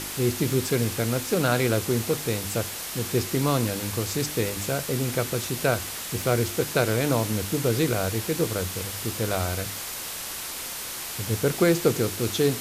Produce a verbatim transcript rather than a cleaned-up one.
le istituzioni internazionali, la cui impotenza ne testimonia l'inconsistenza e l'incapacità di far rispettare le norme più basilari che dovrebbero tutelare. Ed è per questo che ottocento